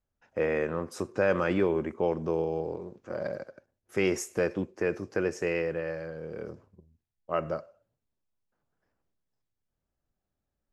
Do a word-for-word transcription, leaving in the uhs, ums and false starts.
E non so te, ma io ricordo, cioè, feste tutte, tutte le sere. Guarda,